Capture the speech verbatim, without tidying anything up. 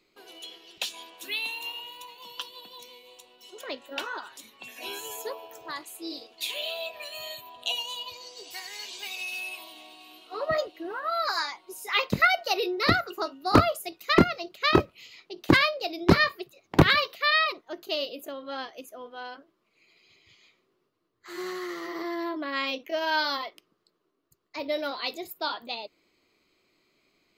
Oh my god, so classy. Oh my god, I can't get enough of her voice. I can't, I can't, I can't get enough. I can't. Okay, it's over, it's over. Oh my god. I don't know, I just thought that